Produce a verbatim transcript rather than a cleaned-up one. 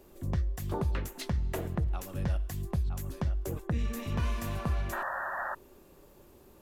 Elevator, elevator.